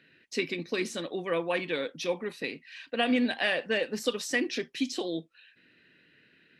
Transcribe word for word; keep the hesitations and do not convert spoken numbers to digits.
taking place in, over a wider geography. But I mean, uh, the, the sort of centripetal